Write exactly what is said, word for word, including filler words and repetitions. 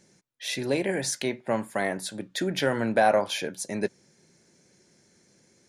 She later escaped from France with two German battleships in the